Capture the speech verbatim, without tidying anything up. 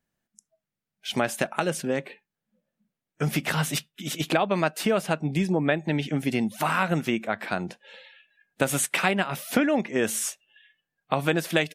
schmeißt er alles weg. Irgendwie krass. Ich, ich, ich glaube, Matthäus hat in diesem Moment nämlich irgendwie den wahren Weg erkannt. Dass es keine Erfüllung ist, auch wenn es vielleicht